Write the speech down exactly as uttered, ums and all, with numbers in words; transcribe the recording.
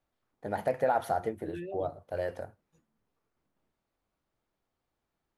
انت محتاج تلعب ساعتين في الاسبوع ثلاثة.